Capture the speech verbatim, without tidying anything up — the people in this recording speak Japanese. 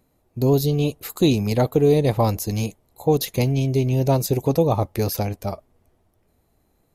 同時に、福井ミラクルエレファンツにコーチ兼任で入団することが発表された。